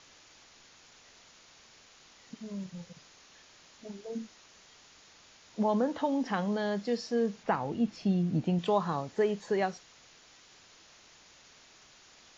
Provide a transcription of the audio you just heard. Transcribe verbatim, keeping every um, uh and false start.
嗯，我们我们通常呢，就是早一期已经做好这一次要